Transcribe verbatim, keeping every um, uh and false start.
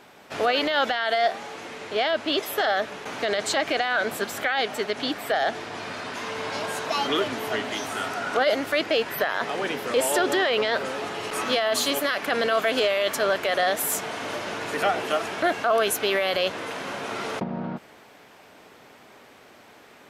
What do you know about it? Yeah, pizza. Gonna check it out and subscribe to the pizza. Gluten-free pizza. Gluten-free pizza. I'm waiting for He's still doing it. Yeah, she's not coming over here to look at us. Always be ready.